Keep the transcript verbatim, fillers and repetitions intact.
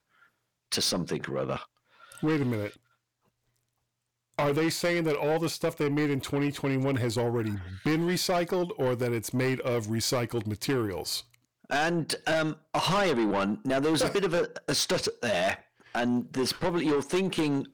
to something or other. Wait a minute. Are they saying that all the stuff they made in twenty twenty-one has already been recycled, or that it's made of recycled materials? And um, hi, everyone. Now, there was a bit of a, a stutter there, and there's probably, you're thinking